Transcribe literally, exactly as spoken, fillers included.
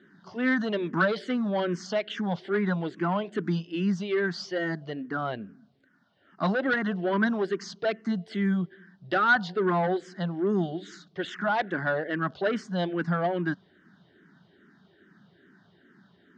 clear that embracing one's sexual freedom was going to be easier said than done. A liberated woman was expected to dodge the roles and rules prescribed to her and replace them with her own